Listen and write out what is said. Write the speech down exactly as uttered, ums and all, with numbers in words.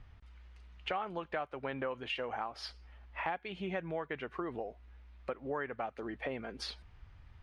John looked out the window of the show house, happy he had mortgage approval, but worried about the repayments.